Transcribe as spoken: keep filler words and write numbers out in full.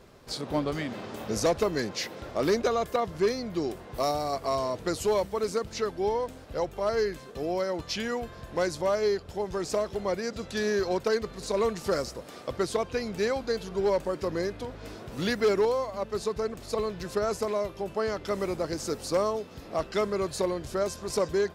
Do condomínio? Exatamente. Além dela estar vendo a, a pessoa, por exemplo, chegou, é o pai ou é o tio, mas vai conversar com o marido que, ou está indo para o salão de festa. A pessoa atendeu dentro do apartamento, liberou, a pessoa está indo para o salão de festa, ela acompanha a câmera da recepção, a câmera do salão de festa para saber